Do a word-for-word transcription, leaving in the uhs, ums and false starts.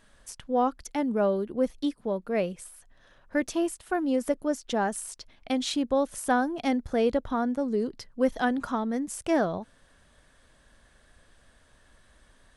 walked and rode with equal grace. Her taste for music was just, and she both sung and played upon the lute with uncommon skill.